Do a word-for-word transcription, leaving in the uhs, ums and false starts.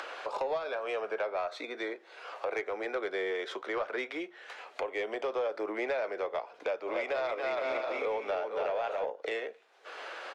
Joba, las voy a meter acá, así que te recomiendo que te suscribas, Ricky, porque meto toda la turbina, la meto acá. La turbina, la turbina, Ricky, onda, trabajo, eh.